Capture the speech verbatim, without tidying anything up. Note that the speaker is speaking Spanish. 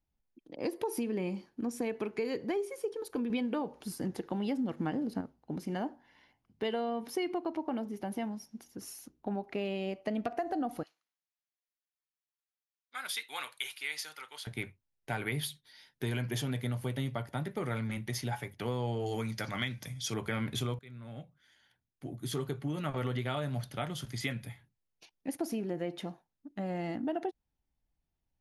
Es posible, no sé, porque de ahí sí seguimos conviviendo, pues, entre comillas, normal, o sea, como si nada. Pero sí, poco a poco nos distanciamos. Entonces, como que tan impactante no fue. Bueno, sí, bueno, es que esa es otra cosa que tal vez te dio la impresión de que no fue tan impactante, pero realmente sí la afectó internamente, solo que, solo que no, pu- solo que pudo no haberlo llegado a demostrar lo suficiente. Es posible, de hecho. Eh, bueno, pues